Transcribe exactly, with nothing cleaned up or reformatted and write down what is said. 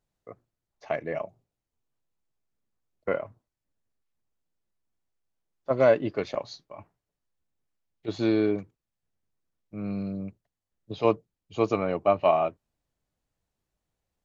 材料。对啊，大概一个小时吧。就是嗯，你说你说怎么有办法